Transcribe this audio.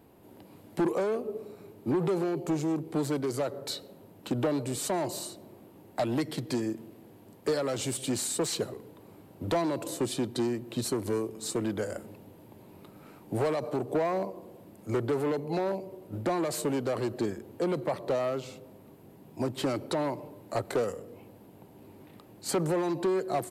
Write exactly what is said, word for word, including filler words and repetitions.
Pour eux, nous devons toujours poser des actes qui donnent du sens à l'équité et à la justice sociale dans notre société qui se veut solidaire. Voilà pourquoi le développement dans la solidarité et le partage me tient tant à cœur. Cette volonté a